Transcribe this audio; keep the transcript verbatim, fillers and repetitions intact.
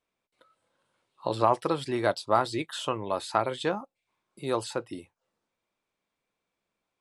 Els altres lligats bàsics són la sarja i el setí.